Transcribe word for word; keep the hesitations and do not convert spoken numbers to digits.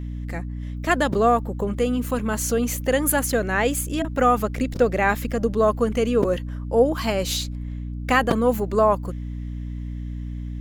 Cada bloco contém informações transacionais e a prova criptográfica do bloco anterior, ou hash. Cada novo bloco